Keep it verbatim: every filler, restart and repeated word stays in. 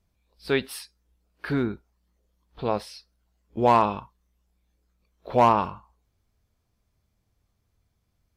So it's 그 plus 와, 과.